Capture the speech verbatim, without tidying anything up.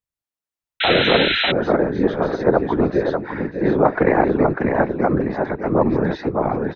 Aleshores les esglésies van ser abolides i es va crear i van crear també l'administrativa municipal.